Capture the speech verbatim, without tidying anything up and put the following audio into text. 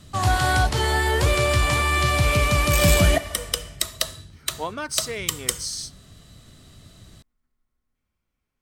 Well, I'm not saying it's